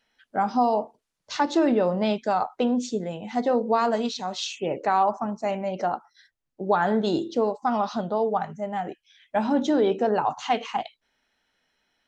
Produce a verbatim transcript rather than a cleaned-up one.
然后他就有那个冰淇淋，他就挖了一勺雪糕放在那个碗里，就放了很多碗在那里，然后就有一个老太太